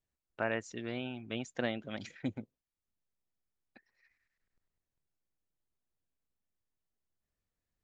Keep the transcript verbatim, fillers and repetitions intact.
Parece bem, bem estranho também.